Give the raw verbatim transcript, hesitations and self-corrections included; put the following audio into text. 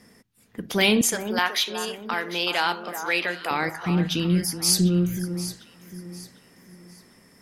The planes of Lakshmi are made up of radar dark, homogeneous, smooth.